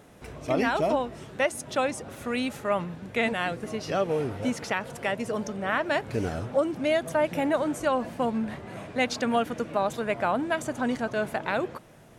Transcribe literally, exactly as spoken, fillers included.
Genau, von Best Choice Free From. Genau, das ist Jawohl, ja. dein Geschäftsgeld, dein Unternehmen. Genau. Und wir zwei kennen uns ja vom letzten Mal von der Basel Vegan Messe. Das habe ich ja auch